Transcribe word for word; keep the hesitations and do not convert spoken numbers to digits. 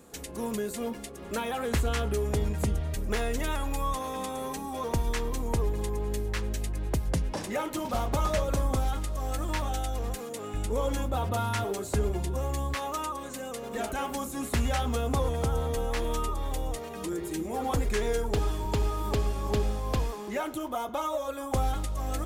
Gumisu, na yarisa do ninti, menya wo. Yantu baba oluwa, oluwa, olu baba ose o, olu baba ose o. Yatabu susu ya memo, weti mo monike wo. Yantu baba oluwa.